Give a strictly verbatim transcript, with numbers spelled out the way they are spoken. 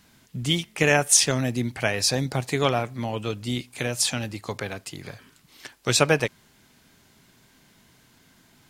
di creazione di impresa, in particolar modo di creazione di cooperative. Voi sapete